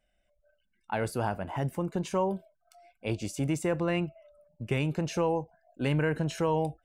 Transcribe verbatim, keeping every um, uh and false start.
I also have a headphone control, A G C disabling, gain control, limiter control,